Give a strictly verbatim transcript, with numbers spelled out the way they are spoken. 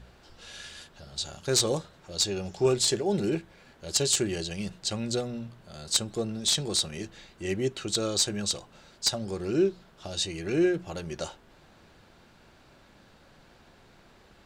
자, 그래서 지금 구월 칠일 오늘 제출 예정인 정정 증권 신고서 및 예비 투자 설명서 참고를 하시기를 바랍니다.